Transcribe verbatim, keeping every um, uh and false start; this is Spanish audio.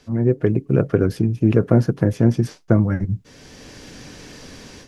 media película, pero sí, si le pones atención, sí están buenos.